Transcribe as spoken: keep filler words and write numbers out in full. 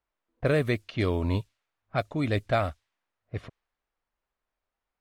Tre vecchioni a cui l'età e